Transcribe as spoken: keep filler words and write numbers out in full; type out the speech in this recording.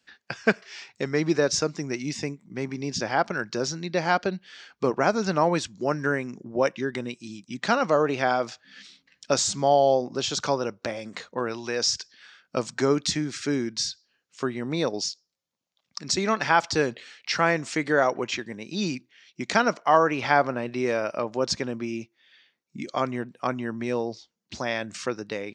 And maybe that's something that you think maybe needs to happen or doesn't need to happen. But rather than always wondering what you're going to eat, you kind of already have a small, let's just call it a bank or a list of go-to foods for your meals. And so you don't have to try and figure out what you're going to eat. You kind of already have an idea of what's going to be on your on your meal plan for the day.